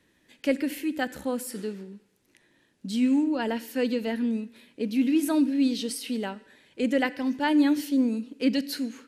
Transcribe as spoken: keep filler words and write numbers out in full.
Quelque fuite atroce de vous. Du houx à la feuille vernie, et du luisant buis je suis là, et de la campagne infinie, et de tout,